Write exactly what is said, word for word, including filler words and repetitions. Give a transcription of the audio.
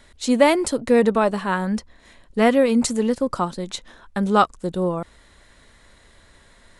She then took Gerda by the hand, led her into the little cottage, and locked the door.